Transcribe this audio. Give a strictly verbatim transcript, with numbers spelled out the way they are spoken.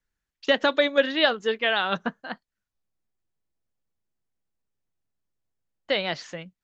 Isto é só para emergências, caramba. Tem, acho que sim.